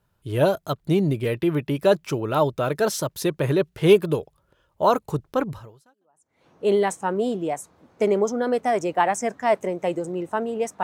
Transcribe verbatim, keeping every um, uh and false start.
यह अपनी निगेटिविटी का चोला उतार कर सबसे पहले फेंक दो और खुद पर भरोसा। En las familias tenemos una meta de llegar a cerca de treinta y dos mil familias.